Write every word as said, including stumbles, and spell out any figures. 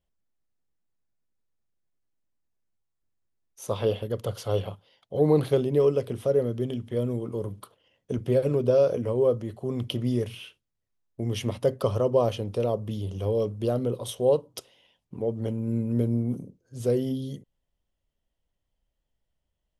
صحيح، إجابتك صحيحة. عمومًا خلّيني أقول لك الفرق ما بين البيانو والأورج. البيانو ده اللي هو بيكون كبير ومش محتاج كهربا عشان تلعب بيه، اللي هو بيعمل أصوات م من من زي